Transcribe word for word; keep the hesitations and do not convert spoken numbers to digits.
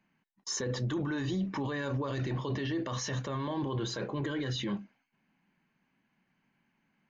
Cette double vie pourrait avoir été protégée par certains membres de sa congrégation.